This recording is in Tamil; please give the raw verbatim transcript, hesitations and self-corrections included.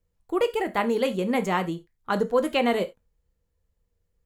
குடிக்கிற தண்ணில என்ன ஜாதி? அது பொது கிணறு.